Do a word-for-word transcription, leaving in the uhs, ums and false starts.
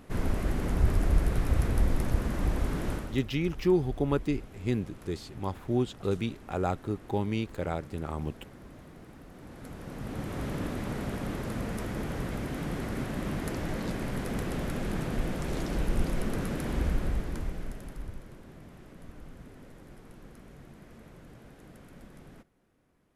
یہِ جھیٖل چھُ حکوٗمت ہند دٔسۍ محفوٗظ ٲبی علاقہٕ قومی قرار دِنہٕ آمُت۔